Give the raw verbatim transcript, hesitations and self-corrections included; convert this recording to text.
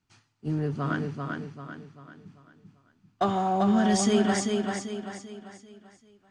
You move on, move on, move on, move on, move on. Oh, what a save, what a save, what a save, what a save, what a save.